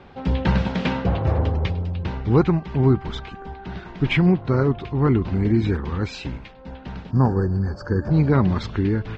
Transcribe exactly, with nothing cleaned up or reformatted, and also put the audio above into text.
В этом выпуске. Почему тают валютные резервы России? Новая немецкая книга о Москве